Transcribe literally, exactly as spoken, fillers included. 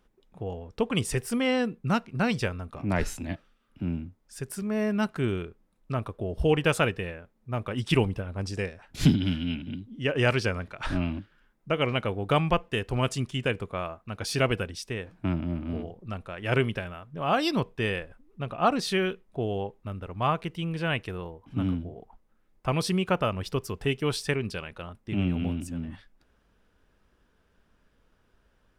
こう特に説明 な, ないじゃんなんかないっすね、うん、説明なくなんかこう放り出されてなんか生きろみたいな感じでや, やるじゃんなんか、うん、だからなんかこう頑張って友達に聞いたりとかなんか調べたりして、うんうんうん、こうなんかやるみたいな。でもああいうのってなんかある種こうなんだろうマーケティングじゃないけどなんかこう、うん、楽しみ方の一つを提供してるんじゃないかなっていうふうに思うんですよね、うんうんうん